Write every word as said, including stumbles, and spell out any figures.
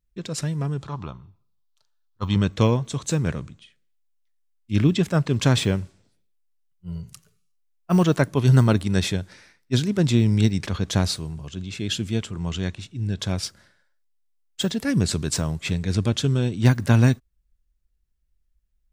I czasami mamy problem. Robimy to, co chcemy robić. I ludzie w tamtym czasie, a może tak powiem na marginesie, jeżeli będziemy mieli trochę czasu, może dzisiejszy wieczór, może jakiś inny czas, przeczytajmy sobie całą księgę, zobaczymy, jak daleko